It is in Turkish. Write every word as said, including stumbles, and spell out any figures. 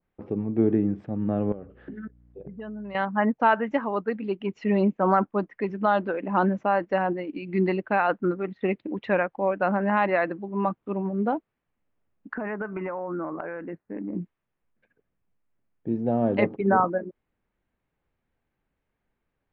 Tanımı böyle insanlar var. Canım ya hani sadece havada bile geçiriyor insanlar, politikacılar da öyle, hani sadece hani gündelik hayatında böyle sürekli uçarak oradan hani her yerde bulunmak durumunda, karada bile olmuyorlar, öyle söyleyeyim. Biz de hala Hep binaların